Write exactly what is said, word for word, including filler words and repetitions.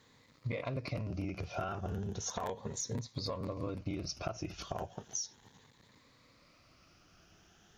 Wir alle kennen die Gefahren des Rauchens, insbesondere die des Passivrauchens.